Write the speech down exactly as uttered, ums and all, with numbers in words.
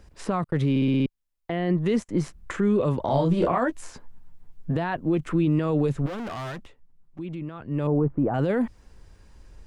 Socrates. And this is true of all the arts? That which we know with one art, we do not know with the other?